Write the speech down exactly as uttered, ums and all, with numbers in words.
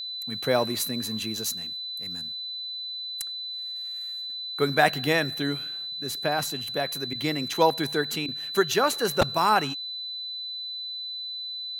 We pray all these things in Jesus' name. Amen. Going back again through this passage, back to the beginning, twelve through thirteen. For just as the body